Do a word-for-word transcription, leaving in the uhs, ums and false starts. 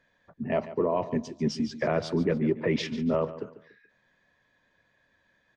half court offense against these guys. So we got to be patient enough to